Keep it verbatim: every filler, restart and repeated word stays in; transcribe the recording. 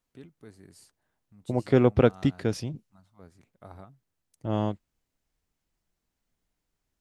piel, pues es Como que lo muchísimo más, practica, ¿sí? más fácil. Ajá. Ah,